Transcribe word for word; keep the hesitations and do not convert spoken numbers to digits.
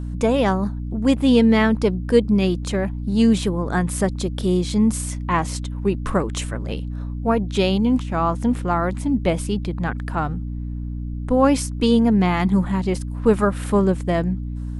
Dale, with the amount of good nature usual on such occasions, asked reproachfully why Jane and Charles and Florence and Bessie did not come. Boyce, being a man who had his quiver full of them,